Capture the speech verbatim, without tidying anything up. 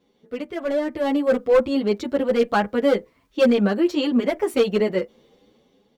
பிடித்த விளையாட்டு அணி ஒரு போட்டியில் வெற்றி பெறுவதை பார்ப்பது என்னை மகிழ்ச்சியில் மிதக்க செய்கிறது.